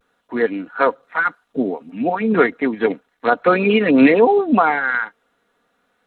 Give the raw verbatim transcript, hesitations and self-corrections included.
quyền hợp pháp của mỗi người tiêu dùng. Và tôi nghĩ là nếu mà